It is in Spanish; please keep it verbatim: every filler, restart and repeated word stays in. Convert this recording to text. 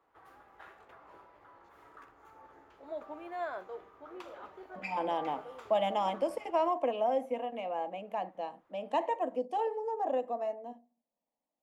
어머, 고민아, 너 고민이 앞에 No, no, no. Bueno, no, entonces vamos por el lado de Sierra Nevada. Me encanta. Me encanta porque todo el mundo me recomienda.